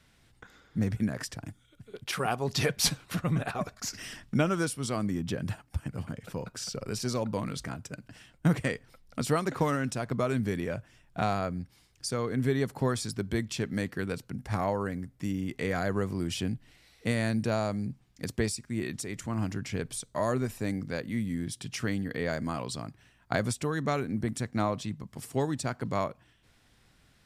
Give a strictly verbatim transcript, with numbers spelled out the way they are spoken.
Maybe next time. Travel tips from Alex. None of this was on the agenda, by the way, folks. So this is all bonus content. Okay, let's round the corner and talk about NVIDIA. Um, so NVIDIA, of course, is the big chip maker that's been powering the A I revolution. And um, it's basically, its H one hundred chips are the thing that you use to train your A I models on. I have a story about it in Big Technology, but before we talk about